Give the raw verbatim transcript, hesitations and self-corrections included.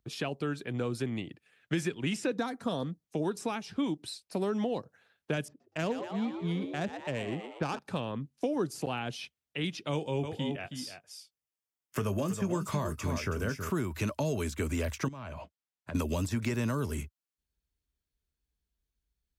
shelters and those in need. Visit leesa.com forward slash hoops to learn more. That's L-E-E-S-A dot com forward slash H O O P S. For the ones who work hard to ensure their crew can always go the extra mile, and the ones who get in early